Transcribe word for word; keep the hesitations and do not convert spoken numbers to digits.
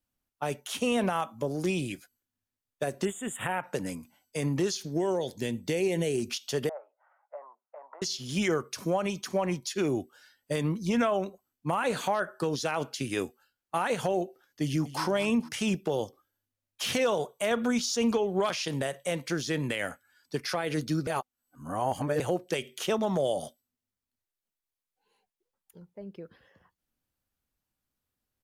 I cannot believe that this is happening in this world and day and age today, and, and this year, twenty twenty-two. And, you know, my heart goes out to you. I hope the Ukraine people kill every single Russian that enters in there to try to do that. I hope they kill them all. Thank you.